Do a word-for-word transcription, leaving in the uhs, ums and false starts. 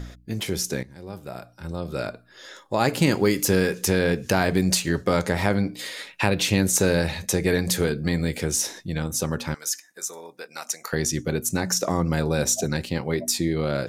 Interesting. I love that. I love that. Well, I can't wait to to dive into your book. I haven't had a chance to to get into it, mainly because, you know, the summertime is, is a little bit nuts and crazy, but it's next on my list, and I can't wait to uh,